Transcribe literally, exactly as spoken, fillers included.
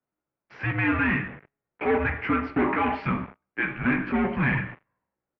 Simulate public transport council in Lintor Plain.